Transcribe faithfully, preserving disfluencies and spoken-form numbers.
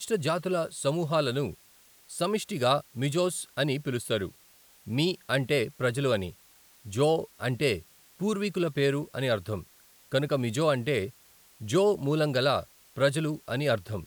నిర్దిష్ట జాతుల సమూహాలను సమిష్టిగా మిజోస్ అని పిలుస్తారు, మీ అంటే ప్రజలు అని, జో అంటే పూర్వీకుల పేరు అని అర్థం, కనుక మిజో అంటే జో మూలంగల ప్రజలు అని అర్థం.